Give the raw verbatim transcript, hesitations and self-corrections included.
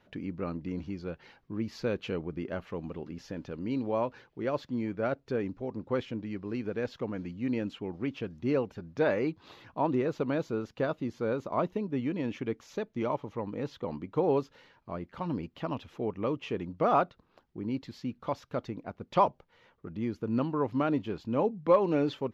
to Ibrahim Deen. He's a researcher with the Afro-Middle East Center. Meanwhile, we're asking you that uh, important question: do you believe that Eskom and the unions will reach a deal today? On the S M Ses, Kathy says, I think the unions should accept the offer from Eskom because our economy cannot afford load shedding, but we need to see cost cutting at the top. Reduce the number of managers. No bonus for